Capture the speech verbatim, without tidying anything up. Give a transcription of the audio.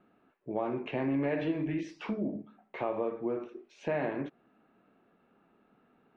One can imagine these too, covered with sand.